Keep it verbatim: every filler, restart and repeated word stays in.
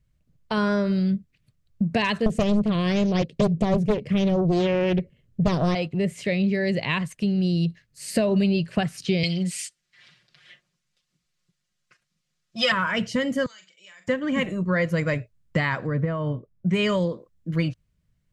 Um, but at the same time, like it does get kind of weird that like this stranger is asking me so many questions. Yeah, I tend to like. Yeah, I've definitely had Uber rides like like that where they'll they'll reach